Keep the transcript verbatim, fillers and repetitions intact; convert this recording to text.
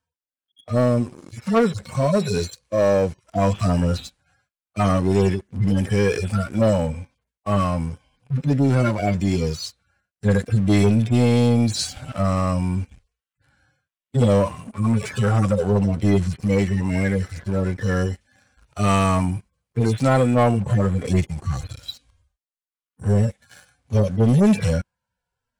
Um, as far as the causes of Alzheimer's uh, related dementia is not known. Um, we do have ideas that it could be in the genes. Um, you know, I'm not sure how that word would be, if it's major, minor, if it's hereditary. Um, but it's not a normal part of an aging process, right? But dementia